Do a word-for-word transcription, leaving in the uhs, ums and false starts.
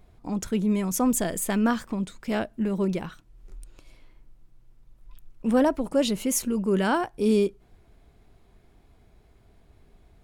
entre guillemets ensemble, ça, ça marque en tout cas le regard. Voilà pourquoi j'ai fait ce logo-là, et